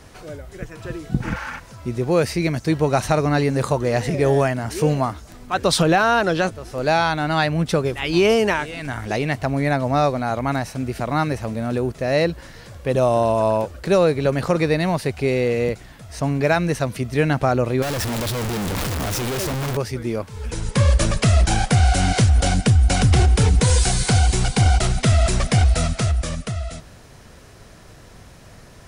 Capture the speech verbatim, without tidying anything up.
Bueno, gracias, Chori. Y te puedo decir que me estoy por casar con alguien de hockey, así que buena, suma. Pato Solano, ya. Pato Solano, no, hay mucho que... La Hiena. La Hiena, la Hiena está muy bien acomodado con la hermana de Santi Fernández, aunque no le guste a él. Pero creo que lo mejor que tenemos es que son grandes anfitrionas para los rivales en el paso de puntos. Así que eso es muy positivo.